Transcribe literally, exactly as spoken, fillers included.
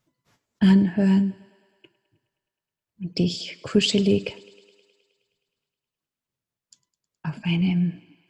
anhören und dich kuschelig auf einem